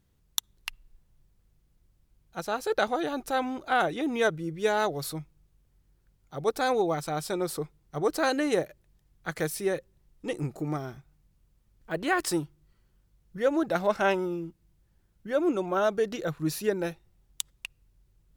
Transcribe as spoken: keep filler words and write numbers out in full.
Asase da hɔ yantam a yɛnnua biribiara wɔ so. Abotan wɔ asase no so. Abotan no yɛ akɛseɛ ne nkumaa. Ade akye, wiem da hɔ hann. Wiem nnomaa bɛdi ahurisie nnɛ.